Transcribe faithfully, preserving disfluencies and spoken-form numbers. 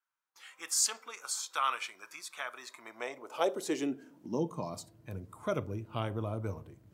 It's simply astonishing that these cavities can be made with high precision, low cost, and incredibly high reliability.